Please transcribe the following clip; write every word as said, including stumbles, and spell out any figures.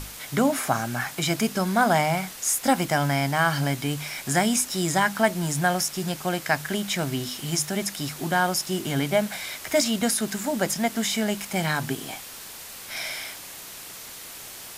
Doufám, že tyto malé, stravitelné náhledy zajistí základní znalosti několika klíčových historických událostí i lidem, kteří dosud vůbec netušili, která by je.